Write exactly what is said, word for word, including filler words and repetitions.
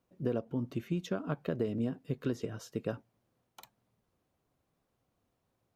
della Pontificia Accademia Ecclesiastica.